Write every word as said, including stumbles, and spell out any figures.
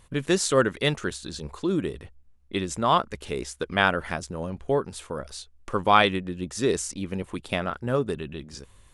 But if this sort of interest is included, it is not the case that matter has no importance for us, provided it exists even if we cannot know that it exists.